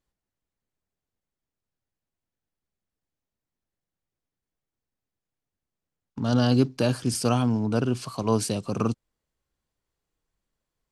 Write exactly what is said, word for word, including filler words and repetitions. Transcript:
ما انا جبت اخري الصراحة من المدرب، فخلاص يعني قررت.